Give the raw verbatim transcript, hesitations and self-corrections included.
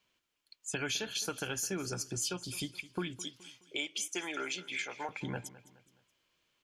Ses recherches s'intéressaient aux aspects scientifiques, politiques et épistémologiques du changement climatique.